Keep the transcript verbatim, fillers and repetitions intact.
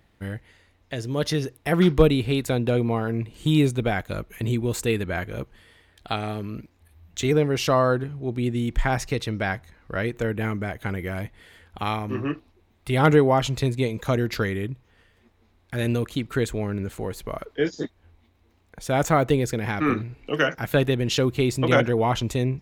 As much as everybody hates on Doug Martin, he is the backup, and he will stay the backup. Um, Jalen Richard will be the pass catching back, right? Third down back kind of guy. Um, mm-hmm. DeAndre Washington's getting cut or traded, and then they'll keep Chris Warren in the fourth spot. Is it? So that's how I think it's going to happen. Mm, okay. I feel like they've been showcasing okay. DeAndre Washington